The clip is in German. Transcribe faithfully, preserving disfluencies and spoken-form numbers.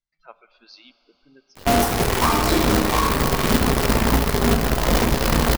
Tafel für Sie befindet sich